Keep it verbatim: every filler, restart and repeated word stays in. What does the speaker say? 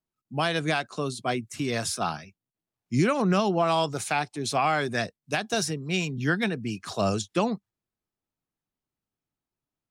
might have got closed by T S I. You don't know what all the factors are. That that doesn't mean you're going to be closed. Don't